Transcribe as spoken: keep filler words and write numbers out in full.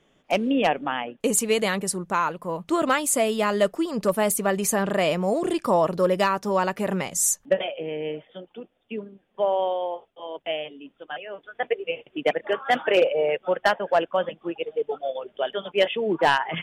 È mia ormai. E si vede anche sul palco. Tu ormai sei al quinto Festival di Sanremo, un ricordo legato alla Kermesse? Beh, eh, sono tutti un po' belli, insomma, io sono sempre divertita perché ho sempre eh, portato qualcosa in cui credevo molto, sono piaciuta